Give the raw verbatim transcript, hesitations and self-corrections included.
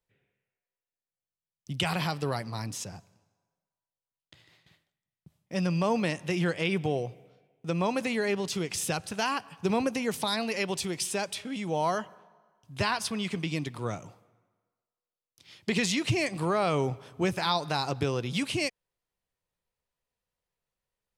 You got to have the right mindset. And the moment that you're able, the moment that you're able to accept that, the moment that you're finally able to accept who you are, that's when you can begin to grow. Because you can't grow without that ability. You can't